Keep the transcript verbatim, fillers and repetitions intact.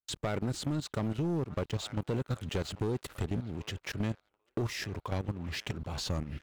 پرنس منز کمزور بچس متعلق اکھ جذبٲتی فلم وچھتھ چھ مےٚ اوٚش رُکاوُن مشکل باسان۔